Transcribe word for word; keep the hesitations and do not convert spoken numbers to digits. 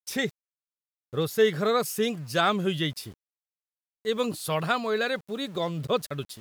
ଛିଃ, ରୋଷେଇ ଘରର ସିଙ୍କ୍ ଜାମ୍ ହୋଇଯାଇଛି, ଏବଂ ସଢ଼ା ମଇଳାରେ ପୂରି ଗନ୍ଧ ଛାଡ଼ୁଛି।